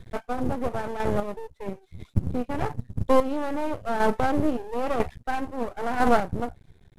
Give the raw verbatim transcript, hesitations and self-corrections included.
Japan का जवाहरलाल नेहरू थे, ठीक है ना। तो ये मैंने कानपुर, मेरठ, कानपुर, इलाहाबाद,